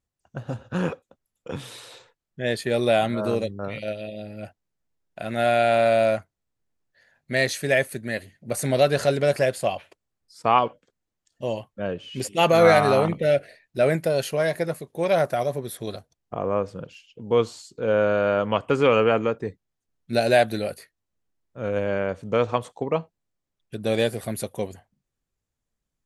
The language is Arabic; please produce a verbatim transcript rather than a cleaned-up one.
ماشي يلا يا عم دورك. آه، آه انا ماشي في لعيب في دماغي، بس المره دي خلي بالك لعيب صعب. صعب. اه مش ماشي صعب قوي يعني، لو آه. انت لو انت شويه كده في الكوره هتعرفه بسهوله. خلاص ماشي، بص آه معتزل ولا بيلعب دلوقتي؟ لا لاعب دلوقتي. آه في الدوري الخمسة الكبرى. في الدوريات الخمسه الكبرى.